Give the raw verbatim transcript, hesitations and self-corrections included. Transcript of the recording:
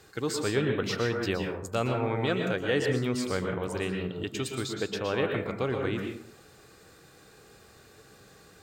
Открыл свое небольшое дело. С данного момента я изменил свое мировоззрение. Я чувствую себя человеком, который боится.